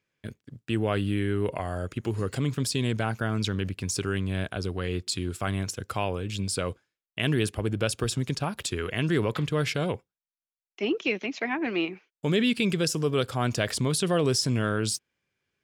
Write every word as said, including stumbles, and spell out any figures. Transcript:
at B Y U are people who are coming from C N A backgrounds or maybe considering it as a way to finance their college. And so Andrea is probably the best person we can talk to. Andrea, welcome to our show. Thank you. Thanks for having me. Well, maybe you can give us a little bit of context. Most of our listeners